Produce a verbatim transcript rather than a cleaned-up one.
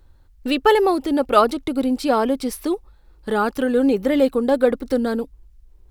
విఫలమౌతున్న project గురించి ఆలోచిస్తూ రాత్రులు నిద్ర లేకుండా గడుపుతున్నాను.